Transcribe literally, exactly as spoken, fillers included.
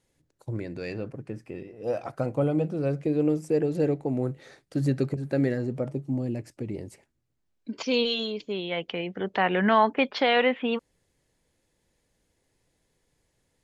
comiendo eso, porque es que eh, acá en Colombia tú sabes que eso no es cero, cero común. Entonces siento que eso también hace parte como de la experiencia. Sí, sí, hay que disfrutarlo. No, qué chévere, sí.